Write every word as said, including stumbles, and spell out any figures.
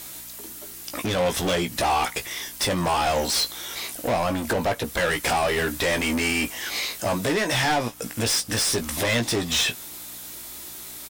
you know, of late, Doc, Tim Miles, well, I mean, going back to Barry Collier, Danny Nee, um, they didn't have this this advantage